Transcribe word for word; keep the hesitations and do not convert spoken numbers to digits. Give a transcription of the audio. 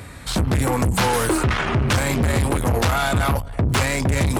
Be on the boards. Bang, bang, we gon' ride out. Gang, gang,